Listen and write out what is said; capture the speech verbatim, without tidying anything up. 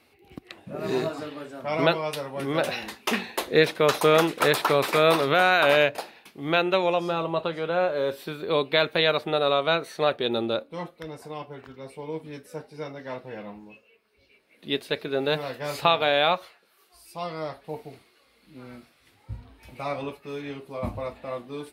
Eşq olsun, eşq olsun və e, məndə olan məlumata görə e, siz o qəlpə yarasından əlavə snayperlə də dörd dənə snayper gülləsi olub, yeddi səkkiz dənə də qəlpə yaram var. yeddi səkkiz dənə də sağ ayaq. Sağ ayaq topuq e, dağılıbdır, yığıqlar, aparatlardır.